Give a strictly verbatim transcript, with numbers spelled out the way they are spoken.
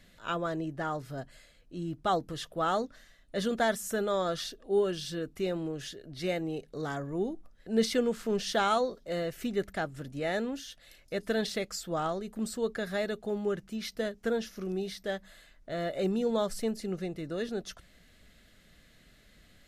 Awani Dalva e Paulo Pascoal. A juntar-se a nós hoje temos Jenny Larue. Nasceu no Funchal, filha de cabo-verdianos, é transexual e começou a carreira como artista transformista em mil novecentos e noventa e dois na discoteca.